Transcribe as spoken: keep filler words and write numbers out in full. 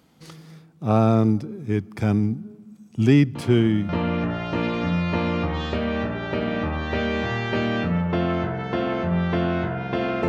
and it can lead to